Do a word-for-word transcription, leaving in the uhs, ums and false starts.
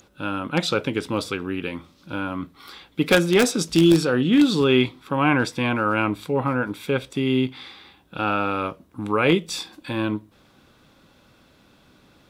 Um, actually, I think it's mostly reading. Um, because the S S Ds are usually, from what I understand, are around four hundred fifty uh, write and